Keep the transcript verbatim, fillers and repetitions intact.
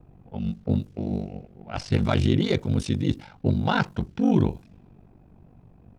um, um, um, a selvageria, como se diz, o mato puro.